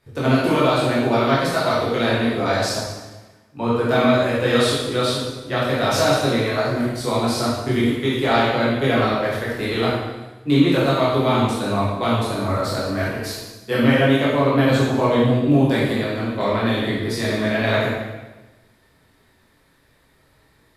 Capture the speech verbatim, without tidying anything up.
tämmöinen tulevaisuuden kuva, vaikka sitä tapahtuu kyllä nykyajassa. Mutta tämä, että jos, jos jatketaan säästölinjalla esimerkiksi Suomessa hyvin pitkiä aikoja pidemmällä perspektiivillä, niin mitä tapahtuu vanhustenhoidossa esimerkiksi? Ja meidän ikäpolvi, meidän sukupolvi muutenkin, jotka on kolme neljäkymppisiä, niin meidän eläke